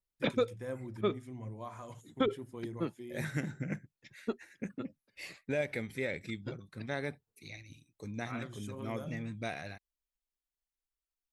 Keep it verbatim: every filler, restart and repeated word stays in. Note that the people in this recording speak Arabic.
هات الكتاب وترميه في المروحه وشوفه يروح فين. لا كان فيها اكيد برضه، كان فيها حاجات يعني كنا احنا عارف كنا الشغل بنقعد ده؟ نعمل بقى